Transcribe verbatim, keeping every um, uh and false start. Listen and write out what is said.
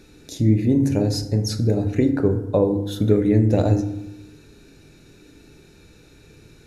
kiuj vintras en suda Afriko aŭ sudorienta Azio.